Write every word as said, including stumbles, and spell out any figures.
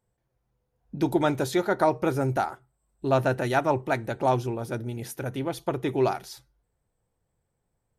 Documentació que cal presentar: la detallada al plec de clàusules administratives particulars.